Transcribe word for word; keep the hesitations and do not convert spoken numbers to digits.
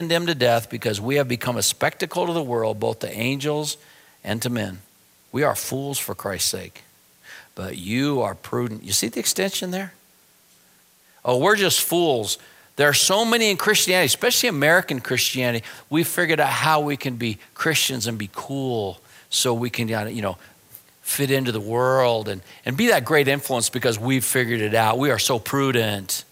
condemned to death because we have become a spectacle to the world, both to angels and to men. We are fools for Christ's sake, but you are prudent. You see the extension there? Oh, we're just fools. There are so many in Christianity, especially American Christianity. We figured out how we can be Christians and be cool so we can, you know, fit into the world and, and be that great influence because we've figured it out. We are so prudent.